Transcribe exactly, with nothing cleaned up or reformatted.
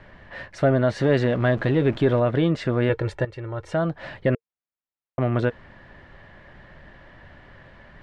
С вами на связи моя коллега Кира Лаврентьева, я Константин Мацан. Я